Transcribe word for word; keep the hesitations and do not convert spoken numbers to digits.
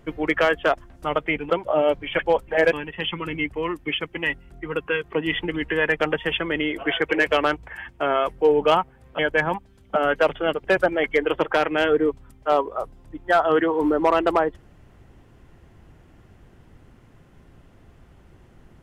ഒരു കൂടിക്കാഴ്ച നടത്തിയിരുന്നു. ബിഷപ്പ് നേരെ അതിനുശേഷമാണ് ഇനിയിപ്പോൾ ബിഷപ്പിനെ ഇവിടുത്തെ പ്രജീഷിന്റെ വീട്ടുകാരെ കണ്ട ശേഷം ഇനി ബിഷപ്പിനെ കാണാൻ പോവുക. അദ്ദേഹം ചർച്ച നടത്തേ തന്നെ കേന്ദ്ര സർക്കാരിന് ഒരു ഒരു മെമ്മോറാണ്ടം അയച്ചു.